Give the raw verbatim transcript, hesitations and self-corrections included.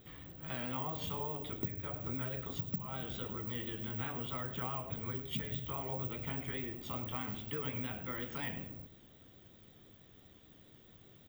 and also to pick up the medical supplies that were needed, and that was our job, and we chased all over the country, sometimes doing that very thing.